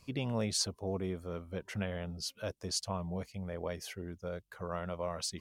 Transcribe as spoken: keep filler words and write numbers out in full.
exceedingly supportive of veterinarians at this time working their way through the coronavirus